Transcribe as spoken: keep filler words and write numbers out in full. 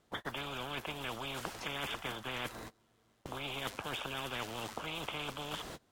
do. The only thing that we ask is that we have personnel that will clean tables,